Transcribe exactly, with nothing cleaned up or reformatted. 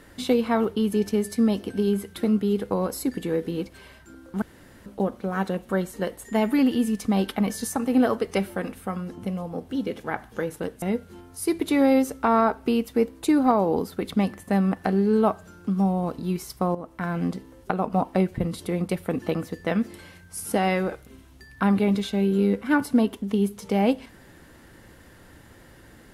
I'll show you how easy it is to make these twin bead or super duo bead or ladder bracelets. They're really easy to make, and it's just something a little bit different from the normal beaded wrapped bracelets. So, super duos are beads with two holes, which makes them a lot more useful and a lot more open to doing different things with them. So I'm going to show you how to make these today.